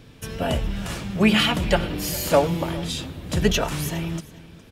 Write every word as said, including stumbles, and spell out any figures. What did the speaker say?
But we have done so much to the job site.